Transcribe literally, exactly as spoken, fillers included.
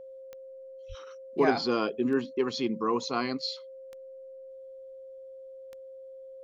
What yeah. is uh? Have you ever seen Bro Science?